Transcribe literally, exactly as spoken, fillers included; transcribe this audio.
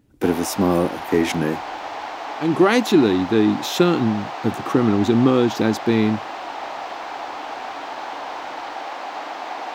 a bit of a smile occasionally. And gradually, the certain of the criminals emerged as being